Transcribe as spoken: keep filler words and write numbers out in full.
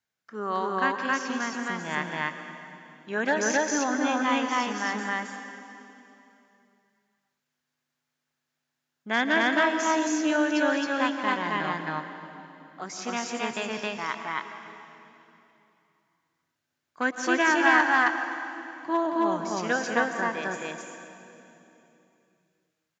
くおかけしますが、よろしくお願いします。ななかい診療所以下からのお知らせでした。こちらは広報白里です。